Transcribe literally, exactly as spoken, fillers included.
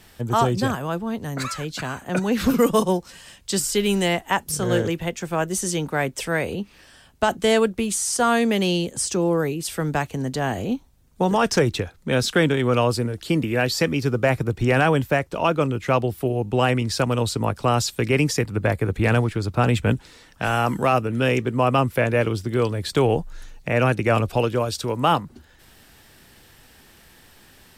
And the oh, teacher? No, I won't name the teacher. And we were all just sitting there absolutely yeah. petrified. This is in grade three. But there would be so many stories from back in the day. Well, my teacher you know, screamed at me when I was in a kindy. You know, sent me to the back of the piano. In fact, I got into trouble for blaming someone else in my class for getting sent to the back of the piano, which was a punishment, um, rather than me. But my mum found out it was the girl next door, and I had to go and apologise to her mum.